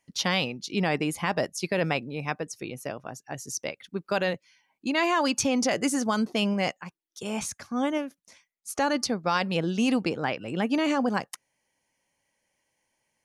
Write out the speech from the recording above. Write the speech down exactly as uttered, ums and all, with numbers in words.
change, you know, these habits. You've got to make new habits for yourself, I, I suspect. We've got to, you know how we tend to, this is one thing that I guess kind of started to ride me a little bit lately. Like, you know how we're like,